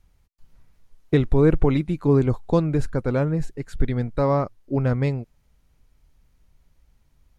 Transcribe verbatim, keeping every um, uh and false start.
El poder político de los condes catalanes experimentaba una mengua.